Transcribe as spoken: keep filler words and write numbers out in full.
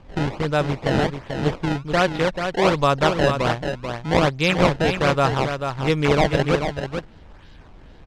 सूखे दा भी तहत वसूखा च होर बाधा होंदा है। मैं अग्गें गै सोचा दा हा जे मेरा बजट